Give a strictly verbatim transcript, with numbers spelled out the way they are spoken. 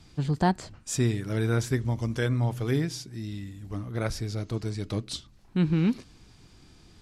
resultats? Sí, la veritat estic molt content, molt feliç i bueno, gràcies a totes i a tots. Uh-huh.